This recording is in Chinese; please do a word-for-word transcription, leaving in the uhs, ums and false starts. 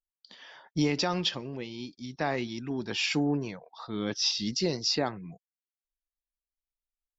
也将成为一带一路的枢纽和旗舰项目。